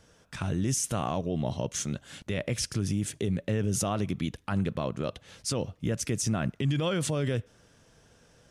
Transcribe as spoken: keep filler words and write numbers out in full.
Kalista-Aroma-Hopfen, der exklusiv im Elbe-Saale-Gebiet angebaut wird. So, jetzt geht's hinein in die neue Folge.